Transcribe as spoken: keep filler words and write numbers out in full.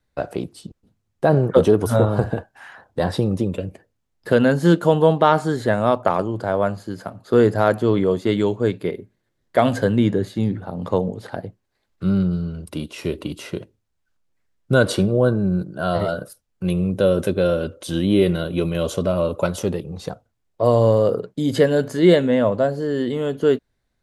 的飞机，但我觉得不错，嗯，良性竞争。可能是空中巴士想要打入台湾市场，所以他就有些优惠给刚成立的星宇航空，我猜。嗯，的确的确。那请问，哎，呃，您的这个职业呢，有没有受到关税的影响？呃，以前的职业没有，但是因为最